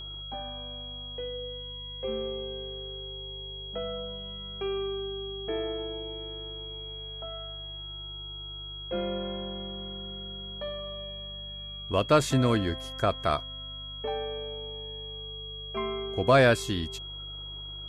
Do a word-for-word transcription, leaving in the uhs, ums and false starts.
私の行き方。小林一。